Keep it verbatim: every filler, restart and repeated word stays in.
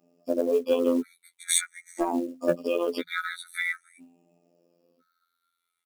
and everything you all together as a family.